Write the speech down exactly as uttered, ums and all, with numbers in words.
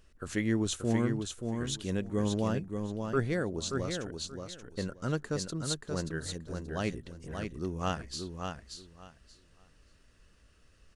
Her figure was formed, her, figure was formed, her skin had grown, her skin white, had grown white, her hair was, her lustrous, hair was lustrous, an unaccustomed, an unaccustomed splendor had been lighted in her blue eyes. Blue eyes.